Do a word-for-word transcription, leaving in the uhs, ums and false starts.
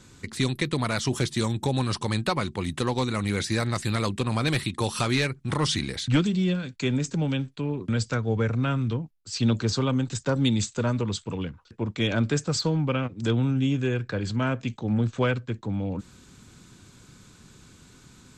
Lección que tomará su gestión, como nos comentaba el politólogo de la Universidad Nacional Autónoma de México, Javier Rosiles. Yo diría que en este momento no está gobernando, sino que solamente está administrando los problemas. Porque ante esta sombra de un líder carismático muy fuerte como